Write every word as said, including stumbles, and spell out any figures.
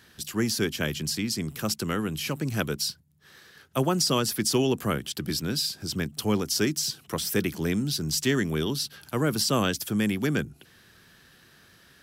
research agencies in customer and shopping habits. A one-size-fits-all approach to business has meant toilet seats, prosthetic limbs and steering wheels are oversized for many women.